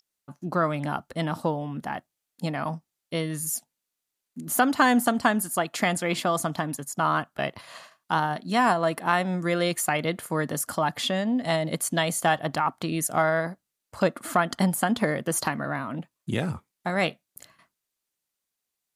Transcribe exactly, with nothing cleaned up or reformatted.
growing up in a home that, you know, is sometimes, sometimes it's like transracial, sometimes it's not. But uh, yeah, like I'm really excited for this collection. And it's nice that adoptees are put front and center this time around. Yeah. All right.